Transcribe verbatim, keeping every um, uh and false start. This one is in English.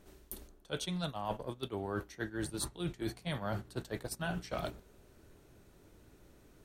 Touching the knob of the door triggers this Bluetooth camera to take a snapshot.